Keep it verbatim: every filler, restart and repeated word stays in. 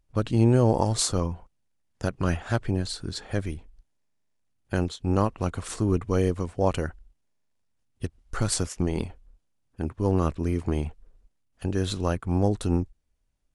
But ye know also that my happiness is heavy, and not like a fluid wave of water. It presseth me, and will not leave me, and is like molten